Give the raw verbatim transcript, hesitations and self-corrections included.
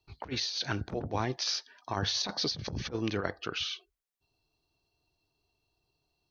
Chris and Paul Weitz are successful film directors.